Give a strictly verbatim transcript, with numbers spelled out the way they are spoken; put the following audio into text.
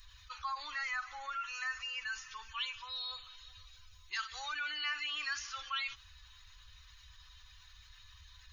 قول يقول الذين استضعفوا يقول الذين استضعفوا